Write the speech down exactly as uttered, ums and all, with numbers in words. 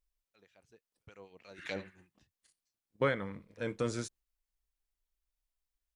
alejarse, pero radicalmente. Bueno, entonces